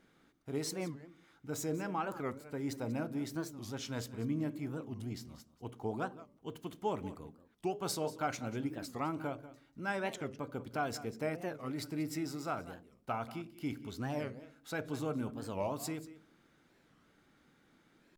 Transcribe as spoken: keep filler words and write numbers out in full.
Res vem, da se nemalokrat ta ista neodvisnost začne spreminjati v odvisnost. Od koga? Od podpornikov. To pa so kakšna velika stranka, največkrat pa kapitalske tete ali strici iz ozadja. Taki, ki jih pozneje, vsaj pozorni opazovalci,